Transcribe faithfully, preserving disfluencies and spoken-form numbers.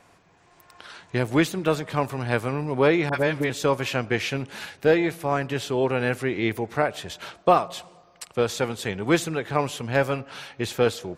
You have wisdom doesn't come from heaven. Where you have envy and selfish ambition, there you find disorder and every evil practice. But, verse seventeen, the wisdom that comes from heaven is first of all